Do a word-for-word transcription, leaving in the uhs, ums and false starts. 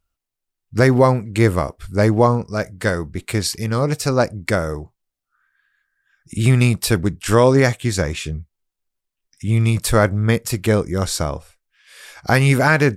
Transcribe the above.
They won't give up. They won't let go, because in order to let go, you need to withdraw the accusation. You need to admit to guilt yourself. And you've added